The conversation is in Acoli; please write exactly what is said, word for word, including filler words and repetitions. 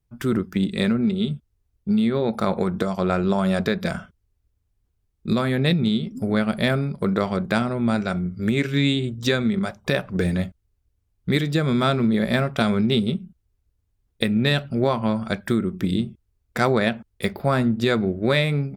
tudu pii enoni nio ka odoko lalony adada. Lonyone-ni oweko en odoko dano ma lamiri jami matek bene. Miri jami man omiyo en otamo ni enek woko atudu pii ka wek ekwany jabu weng